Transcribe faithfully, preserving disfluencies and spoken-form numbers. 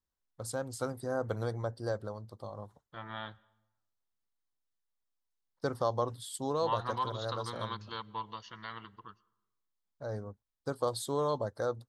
بس احنا بنستخدم فيها برنامج ماتلاب لو انت تعرفه. تمام. ترفع برضو الصورة ما وبعد احنا كده تكتب برضو عليها استخدمنا مثلا. ماتلاب برضو عشان نعمل البروجكت. ايوه. ترفع الصورة وبعد كده